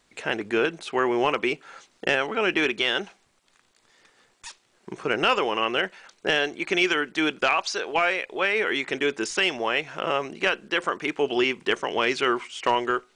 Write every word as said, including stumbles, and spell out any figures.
kind of good. It's where we want to be. And we're going to do it again. And put another one on there. And you can either do it the opposite way, way or you can do it the same way. Um, you got different people believe different ways are stronger.